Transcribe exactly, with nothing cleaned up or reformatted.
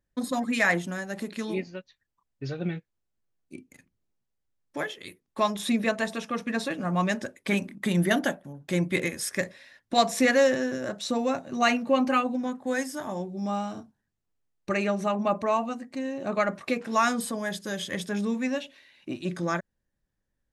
Não são reais, não é? Da que aquilo. Exato. Exatamente. Pois, e quando se inventa estas conspirações, normalmente quem, quem inventa, quem, pe- se ca- pode ser eh, a pessoa lá encontra alguma coisa, alguma, para eles alguma prova de que. Agora, porque é que lançam estas, estas dúvidas? E, e claro.